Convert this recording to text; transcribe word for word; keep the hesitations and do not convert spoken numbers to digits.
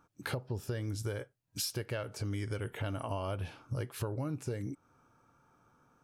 a couple things that stick out to me that are kind of odd. Like, for one thing,